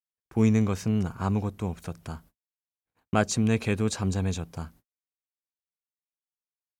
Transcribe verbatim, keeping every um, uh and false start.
보이는 것은 아무것도 없었다. 마침내 개도 잠잠해졌다.